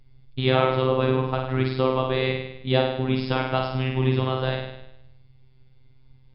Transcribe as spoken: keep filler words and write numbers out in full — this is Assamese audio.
ইয়াৰ জলবায়ুৰ সাদৃশ্যৰ বাবে ইয়াক উৰিষ্যাৰ কাশ্মীৰ বুলি জনা যায়।